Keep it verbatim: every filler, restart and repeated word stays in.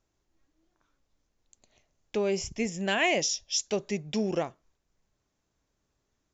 то есть ты знаешь что ты дура